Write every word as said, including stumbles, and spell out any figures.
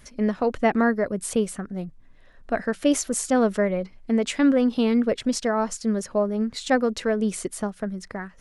in the hope that Margaret would say something. But her face was still averted, and the trembling hand which Mister Austen was holding struggled to release itself from his grasp.